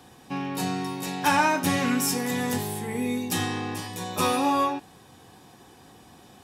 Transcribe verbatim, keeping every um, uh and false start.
I've been set free.